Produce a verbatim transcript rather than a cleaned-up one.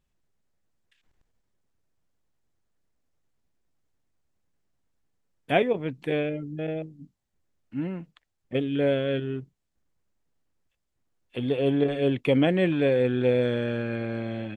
ايوه بت مم. ال... ال... ال... ال... ال... كمان ال... ال...